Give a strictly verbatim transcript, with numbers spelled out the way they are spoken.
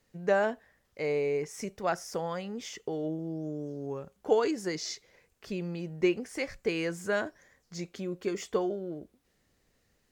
é, situações ou coisas que me deem certeza de que o que eu estou